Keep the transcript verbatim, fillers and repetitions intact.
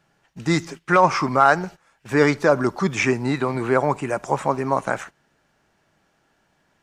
dite plan Schuman, véritable coup de génie dont nous verrons qu'il a profondément influé.